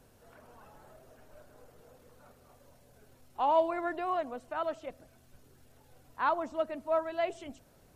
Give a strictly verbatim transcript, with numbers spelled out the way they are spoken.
All we were doing was fellowshipping. I was looking for a relationship.